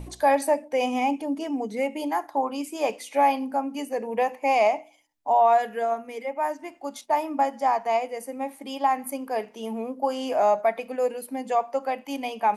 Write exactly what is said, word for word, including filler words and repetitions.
कुछ कर सकते हैं, क्योंकि मुझे भी ना थोड़ी सी एक्स्ट्रा इनकम की ज़रूरत है। और अ, मेरे पास भी कुछ टाइम बच जाता है, जैसे मैं फ्रीलांसिंग करती हूँ, कोई पर्टिकुलर उसमें जॉब तो करती नहीं,